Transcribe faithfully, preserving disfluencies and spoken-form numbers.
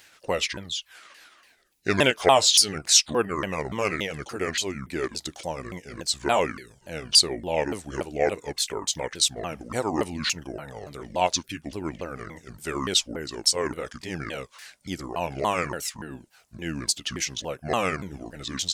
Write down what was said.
questions. And it costs an extraordinary amount of money, and the credential you get is declining in its value. And so a lot of, we have a lot of upstarts, not just mine, but we have a revolution going on. There are lots of people who are learning in various ways outside of academia, either online or through new institutions like mine, new organizations